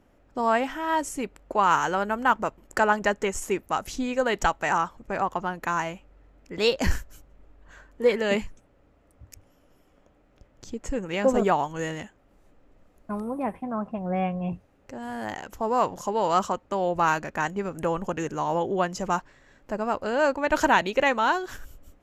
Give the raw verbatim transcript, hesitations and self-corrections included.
ร้อยห้าสิบกว่าแล้วน้ำหนักแบบกำลังจะเจ็ดสิบอ่ะพี่ก็เลยจับไปอ่ะไปออกกำลังกายเละ เละเลยคิดถึงแล้วยังสยองเลยเนี่ยน้องอยากให้น้องแข็งแรงไงก็แหละเพราะแบบเขาบอกว่าเขาโตมากับการที่แบบโดนคนอื่นล้อว่าอ้วนใช่ปะแต่ก็แบบเออก็ไม่ต้องขนาดนี้ก็ได้มั้ง